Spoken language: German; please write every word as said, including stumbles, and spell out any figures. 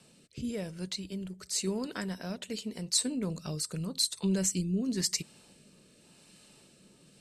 Hier wird die Induktion einer örtlichen Entzündung ausgenutzt, um das Immunsystem